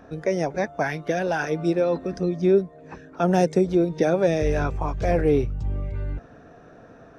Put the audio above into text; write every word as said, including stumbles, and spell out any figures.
Mừng cả nhà các bạn trở lại video của Thu Dương. Hôm nay Thu Dương trở về Fort Erie.